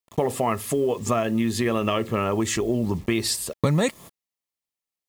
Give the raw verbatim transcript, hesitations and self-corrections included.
qualifying for the New Zealand Open. I wish you all the best. When Mick